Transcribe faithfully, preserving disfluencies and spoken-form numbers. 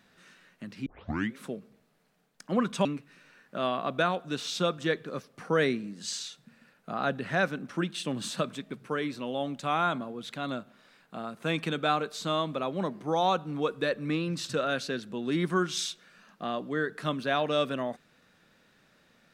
and He's grateful. I want to talk uh, about this subject of praise. Uh, I haven't preached on the subject of praise in a long time. I was kind of uh, thinking about it some, but I want to broaden what that means to us as believers, uh, where it comes out of in our